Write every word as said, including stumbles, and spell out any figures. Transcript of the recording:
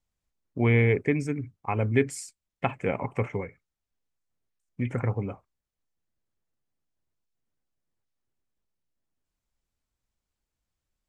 وتنزل على بليتس تحت اكتر شويه. دي الفكره كلها.